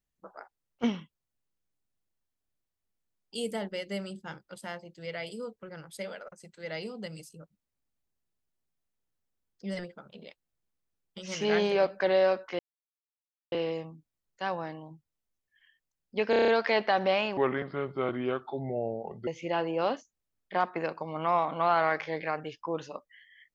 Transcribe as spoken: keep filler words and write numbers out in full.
Y tal vez de mi familia, o sea, si tuviera hijos, porque no sé, ¿verdad? Si tuviera hijos, de mis hijos y de mi familia. En general, Sí, creo. yo creo que eh, está bueno. Yo creo que también igual intentaría como decir adiós rápido, como no, no dar aquel gran discurso.